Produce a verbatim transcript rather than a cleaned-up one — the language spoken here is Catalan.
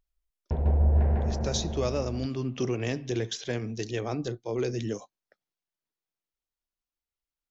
Està situada damunt d'un turonet de l'extrem de llevant del poble de Llo.